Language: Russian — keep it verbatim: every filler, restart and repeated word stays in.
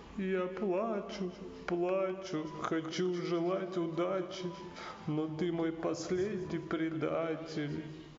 Я плачу, плачу, хочу желать удачи, но ты мой последний предатель.